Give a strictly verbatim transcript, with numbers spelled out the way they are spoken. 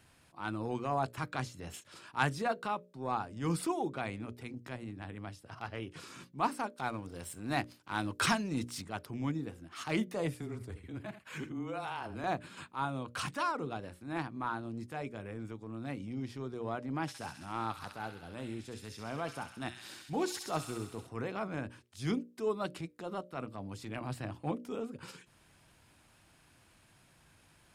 あの、小川隆です。アジアカップは予想外の展開になりました。はい。まさかのですね、あの、韓日が共にですね、敗退するというね。うわーね。あの、カタールがですね、まあ、あの、に大会連続のね、優勝で終わりました。あカタールがね、優勝してしまいました。ね。もしかすると、これがね、順当な結果だったのかもしれません。本当ですか。